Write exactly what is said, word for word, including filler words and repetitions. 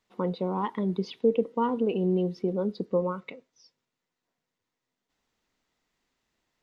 Fonterra and distributed widely in New Zealand supermarkets.